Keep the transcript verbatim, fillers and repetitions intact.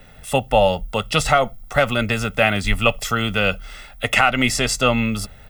football, but just how prevalent is it then as you've looked through the academy systems?